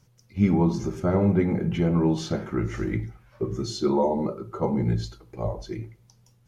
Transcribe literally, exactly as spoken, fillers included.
He was the founding general secretary of the Ceylon Communist Party.